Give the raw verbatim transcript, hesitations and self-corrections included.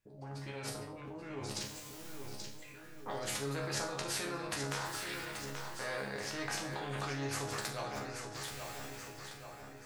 Uma criança não morreu. Ah, mas podemos é pensar noutra cena, não temos. É, quem é que se me convocaria se for Portugal?